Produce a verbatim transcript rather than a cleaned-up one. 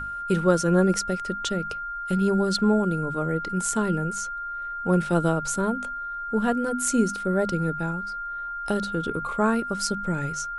It was an unexpected check, and he was mourning over it in silence, when Father Absinthe, who had not ceased ferreting about, uttered a cry of surprise.